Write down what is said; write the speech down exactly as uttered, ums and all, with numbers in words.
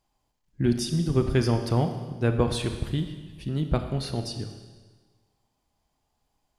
Le timide représentant, d'abord surpris, finit par consentir.